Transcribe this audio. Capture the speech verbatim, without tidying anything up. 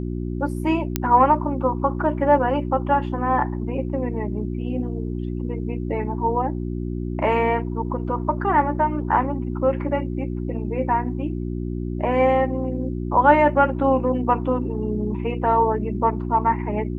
بصي، هو انا كنت بفكر كده بقالي فتره عشان انا زهقت من الروتين وشكل البيت زي ما هو. آه وكنت بفكر مثلا اعمل ديكور كده جديد في البيت عندي. آم، اغير برضو لون برضو الحيطه، واجيب برضو طبعا حاجات